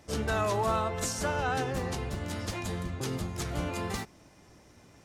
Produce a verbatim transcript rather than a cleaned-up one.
No upside.